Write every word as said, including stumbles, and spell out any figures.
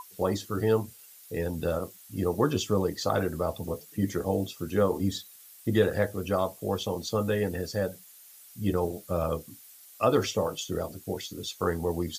place for him. And, uh, you know, we're just really excited about the, what the future holds for Joe. He's, he did a heck of a job for us on Sunday and has had, you know, uh, other starts throughout the course of the spring where we've